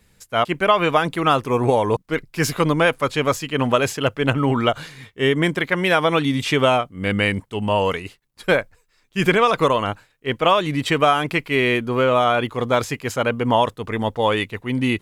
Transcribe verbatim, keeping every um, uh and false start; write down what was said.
che però aveva anche un altro ruolo, perché secondo me faceva sì che non valesse la pena nulla, e mentre camminavano gli diceva memento mori, cioè gli teneva la corona, e però gli diceva anche che doveva ricordarsi che sarebbe morto prima o poi, che quindi